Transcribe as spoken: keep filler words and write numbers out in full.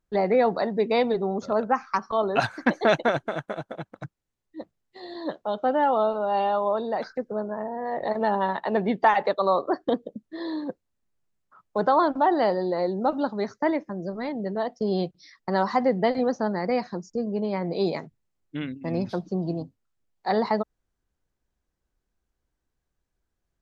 العيدية وبقلب جامد ومش هوزعها خالص. واخدها و- واقول لا شكرا، انا انا انا دي بتاعتي خلاص. وطبعا بقى ال- ال- المبلغ بيختلف عن زمان دلوقتي. انا لو حد اداني مثلا عيدية خمسين جنيه، يعني ايه يعني؟ يعني ايه أمم. خمسين جنيه؟ اقل حاجة.